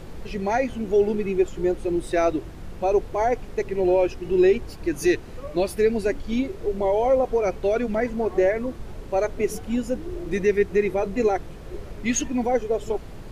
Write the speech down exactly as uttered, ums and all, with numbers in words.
de mais um volume de investimentos anunciado para o Parque Tecnológico do Leite, quer dizer, nós teremos aqui o maior laboratório mais moderno para a pesquisa de derivado de lácteo. Isso que não vai ajudar só